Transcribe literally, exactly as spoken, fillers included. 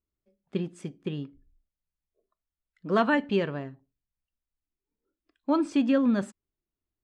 тридцать три. Глава первая. Он сидел на